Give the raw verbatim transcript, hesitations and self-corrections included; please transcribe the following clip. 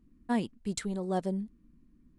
night between eleven